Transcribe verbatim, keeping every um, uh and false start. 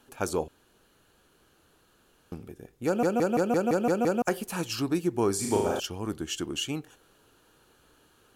تظاهر بده. یالا یالا یالا یالا یالا اگه تجربه بازی با بچه‌ها رو داشته باشین